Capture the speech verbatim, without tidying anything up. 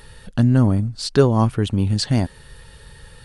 and knowing still offers me his hand.